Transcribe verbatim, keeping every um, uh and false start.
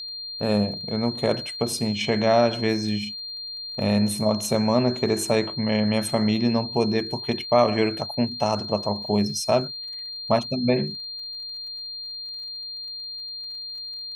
É, eu não quero, tipo assim, chegar às vezes é, no final de semana, querer sair com minha, minha família e não poder porque, tipo, ah, o dinheiro tá contado para tal coisa, sabe? Mas também,